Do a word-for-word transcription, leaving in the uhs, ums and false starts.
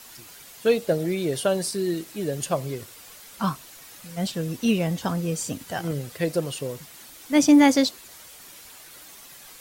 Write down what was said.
所以等于也算是一人创业。哦，你们属于一人创业型的。嗯，可以这么说。那现在是